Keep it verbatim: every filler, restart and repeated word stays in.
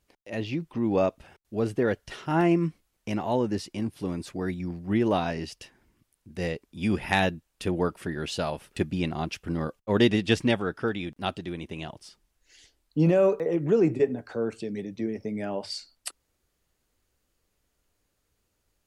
As you grew up, was there a time in all of this influence where you realized that you had to work for yourself to be an entrepreneur? Or did it just never occur to you not to do anything else? You know, it really didn't occur to me to do anything else.